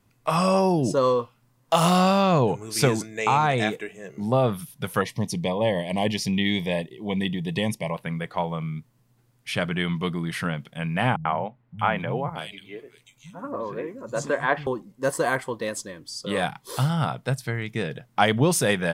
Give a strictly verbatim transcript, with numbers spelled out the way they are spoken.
Oh. So. Oh. The movie so is named I after him. Love The Fresh Prince of Bel-Air, and I just knew that when they do the dance battle thing, they call him Shabadoom Boogaloo Shrimp, and now I know why. Oh, there you go. That's their actual. That's their actual dance names. So. Yeah. Ah, that's very good. I will say that